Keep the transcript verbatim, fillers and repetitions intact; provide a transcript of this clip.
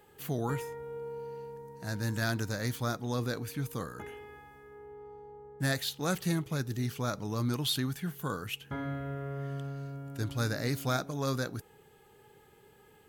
fourth, and then down to the A flat below that with your third. Next, left hand play the D flat below middle C with your first. Then play the A flat below that with